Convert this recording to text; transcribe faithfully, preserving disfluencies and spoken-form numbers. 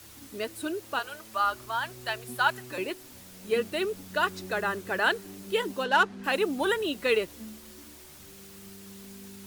مےٚ ژھن پنن باغوان تمہ ساتہٕ کڑتھ ییٚلہ تٔمۍ کچھ کڑان کڑان کینٛہہ گۄلاب تھر مُلہٕ نی کٔڑتھ۔